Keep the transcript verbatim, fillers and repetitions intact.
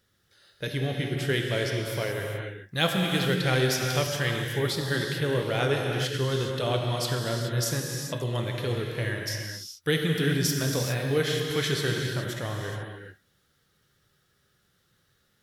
that he won't be betrayed by his new fighter. Now Fumi gives Rattalia some tough training, forcing her to kill a rabbit and destroy the dog monster reminiscent of the one that killed her parents. Breaking through this mental anguish pushes her to become stronger.